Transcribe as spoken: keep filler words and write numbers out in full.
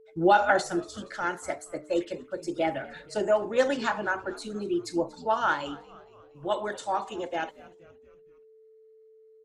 what are some key concepts that they can put together. So they'll really have an opportunity to apply what we're talking about